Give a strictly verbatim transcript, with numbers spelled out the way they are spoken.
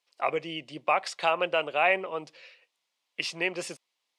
Aber die, die Bugs kamen dann rein und ich nehme das jetzt